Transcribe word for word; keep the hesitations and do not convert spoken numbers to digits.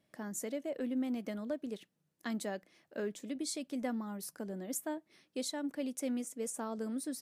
kansere ve ölüme neden olabilir. Ancak ölçülü bir şekilde maruz kalınırsa yaşam kalitemiz ve sağlığımız